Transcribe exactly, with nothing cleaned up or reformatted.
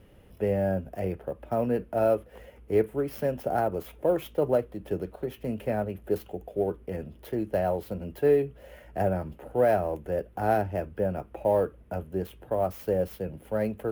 been a proponent of ever since I was first elected to the Christian County Fiscal Court in two thousand two, and I'm proud that I have been a part of this process in Frankfort.